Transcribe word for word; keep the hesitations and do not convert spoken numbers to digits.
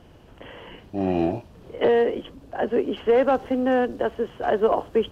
Mhm. Äh, ich, also ich selber finde, dass es also auch wichtig